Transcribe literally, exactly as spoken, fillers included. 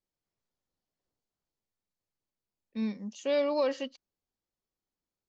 嗯，所以如果是